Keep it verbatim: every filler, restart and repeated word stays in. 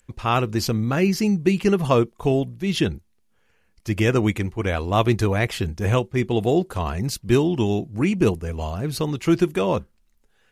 part of this amazing beacon of hope called Vision. Together we can put our love into action to help people of all kinds build or rebuild their lives on the truth of God.